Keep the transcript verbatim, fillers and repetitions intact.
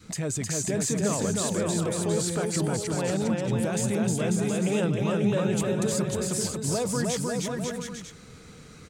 has extensive knowledge spanning the full spectrum of planning, investing, lending, and money management disciplines. Leverage.